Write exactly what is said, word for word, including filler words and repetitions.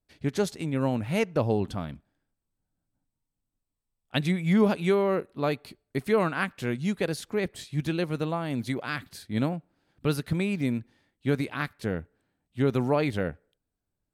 You're just in your own head the whole time. And you, you, you're like, if you're an actor, you get a script, you deliver the lines, you act, you know? But as a comedian, you're the actor, you're the writer.